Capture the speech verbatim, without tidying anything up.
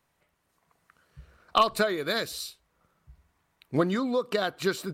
I'll tell you this. When you look at just the